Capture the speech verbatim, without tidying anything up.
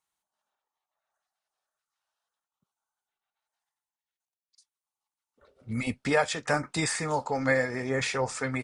Mi piace tantissimo come riesce a offrirmi